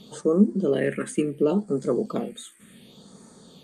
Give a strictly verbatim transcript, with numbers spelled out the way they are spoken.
Són de la erra simple entre vocals.